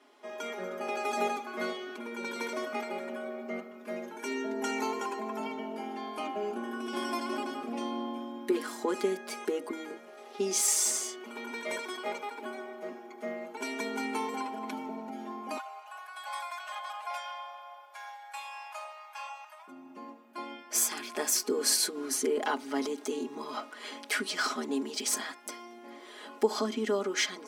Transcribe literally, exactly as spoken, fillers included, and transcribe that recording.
به خودت بگو هیس. سردست و سوز اول دی ماه توی خانه می ریزد. بخاری را روشن